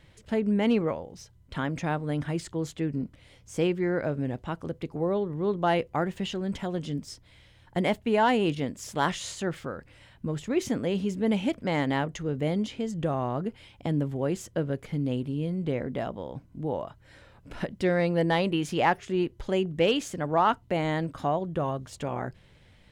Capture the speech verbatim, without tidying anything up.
He's played many roles: time-traveling high school student, savior of an apocalyptic world ruled by artificial intelligence, an F B I agent slash surfer. Most recently, he's been a hitman out to avenge his dog and the voice of a Canadian daredevil. Whoa. But during the nineties, he actually played bass in a rock band called Dogstar.